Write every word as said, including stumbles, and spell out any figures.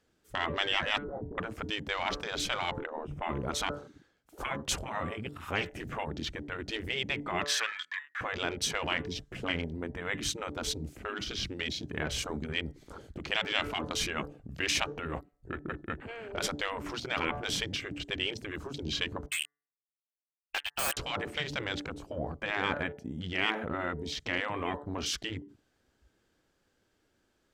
før, men jeg, jeg tror på det, fordi det er jo også det, jeg selv oplever hos folk. Altså, folk tror jo ikke rigtigt på, at de skal dø. De ved det godt sådan på et eller andet teoretisk plan, men det er jo ikke sådan noget, der sådan følelsesmæssigt er sunket ind. Du kender de der folk, der siger, hvis jeg dør. Øh, øh, øh. Altså, det er jo fuldstændig rappende sindssygt. Det er det eneste, vi er fuldstændig sikre på. Jeg tror, at de fleste mennesker tror, det er, at ja, øh, vi skal jo nok måske